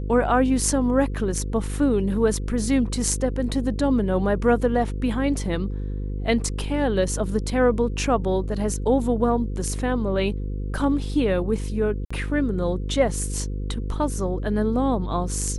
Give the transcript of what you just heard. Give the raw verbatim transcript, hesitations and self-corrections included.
Or are you some reckless buffoon who has presumed to step into the domino my brother left behind him, and careless of the terrible trouble that has overwhelmed this family, come here with your criminal jests to puzzle and alarm us?